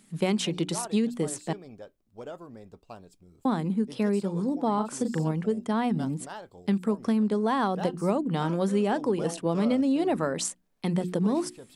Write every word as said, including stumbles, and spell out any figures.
ventured to dispute this, but one who carried a little box adorned with diamonds and proclaimed aloud that Grognon was the ugliest woman in the universe, and that the most